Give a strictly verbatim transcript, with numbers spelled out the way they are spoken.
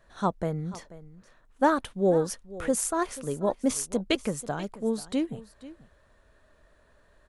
happened. That was precisely what Mister Bickersdyke was doing.